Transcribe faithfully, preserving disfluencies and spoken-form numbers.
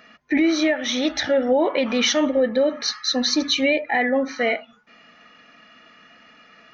Plusieurs gîtes ruraux et des chambres d'hôtes sont situés à Longfay.